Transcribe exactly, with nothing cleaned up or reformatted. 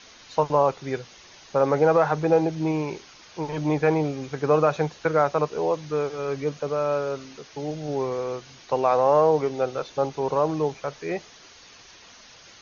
صالة كبيرة. فلما جينا بقى حبينا نبني نبني تاني في الجدار ده عشان ترجع ثلاث اوض، آه، جبنا بقى الطوب وطلعناه وجبنا الاسمنت والرمل ومش عارف ايه.